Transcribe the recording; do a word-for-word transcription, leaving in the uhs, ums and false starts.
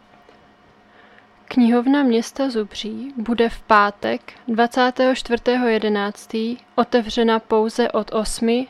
Knihovna města Zubří bude v pátek dvacátého čtvrtého jedenáctého otevřena pouze od osmi